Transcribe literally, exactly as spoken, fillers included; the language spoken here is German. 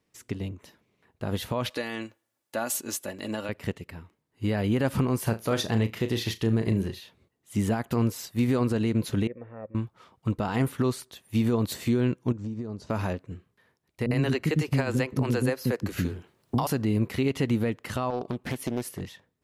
es gelingt. Darf ich vorstellen, das ist ein innerer Kritiker. Ja, jeder von uns hat solch eine kritische Stimme in sich. Sie sagt uns, wie wir unser Leben zu leben haben und beeinflusst, wie wir uns fühlen und wie wir uns verhalten. Der innere Kritiker senkt unser Selbstwertgefühl. Außerdem kreiert er die Welt grau und pessimistisch.